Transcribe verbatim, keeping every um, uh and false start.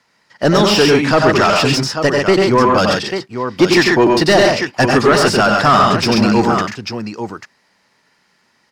And they'll show you coverage options that fit your budget. Get your quote today at Progressive dot com to join the over.